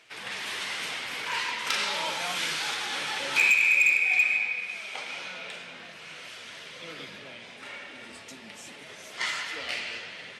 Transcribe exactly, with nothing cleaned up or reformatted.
thirty.